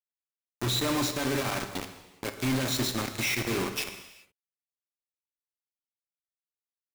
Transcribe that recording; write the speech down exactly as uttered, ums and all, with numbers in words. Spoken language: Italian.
Possiamo stare larghi, la fila si smaltisce veloce.